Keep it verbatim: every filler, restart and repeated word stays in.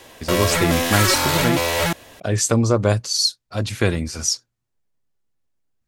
Eu gostei, mas tudo bem. Aí estamos abertos a diferenças.